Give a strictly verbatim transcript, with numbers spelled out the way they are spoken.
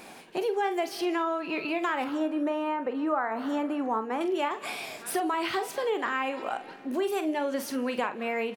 Anyone that's, you know, you're, you're not a handyman, but you are a handy woman, yeah? So my husband and I, we didn't know this when we got married,